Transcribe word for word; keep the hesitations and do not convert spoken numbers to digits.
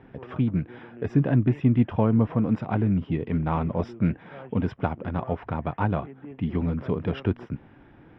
Frieden. Es sind ein bisschen die Träume von uns allen hier im Nahen Osten. Und es bleibt eine Aufgabe aller, die Jungen zu unterstützen.